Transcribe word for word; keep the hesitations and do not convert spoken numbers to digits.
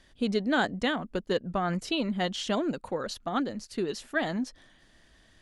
He did not doubt but that Bonteen had shown the correspondence to his friends,